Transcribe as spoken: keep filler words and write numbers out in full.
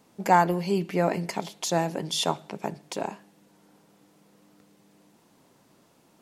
galw heibio ein cartref yn siop y pentre.